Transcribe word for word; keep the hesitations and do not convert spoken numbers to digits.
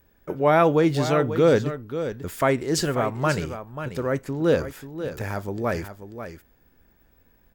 While wages, While are, wages good, are good, the fight isn't, the fight about, isn't money, about money, but the right to live, right to, live, to have a life. To have a life.